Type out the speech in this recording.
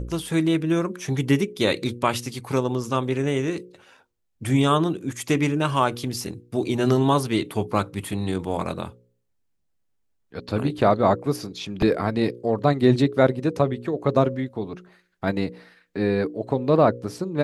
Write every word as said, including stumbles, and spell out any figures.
rahatlıkla söyleyebiliyorum. Çünkü dedik ya, ilk baştaki kuralımızdan biri neydi? Dünyanın üçte birine hakimsin. Bu inanılmaz bir toprak bütünlüğü bu arada. Ya tabii ki abi haklısın. Şimdi hani oradan gelecek vergi de tabii ki o kadar büyük olur. Hani e, o konuda da haklısın ve